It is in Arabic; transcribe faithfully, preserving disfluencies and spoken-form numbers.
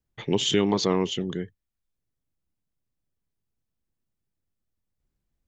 نص يوم مثلا، نص يوم جاي.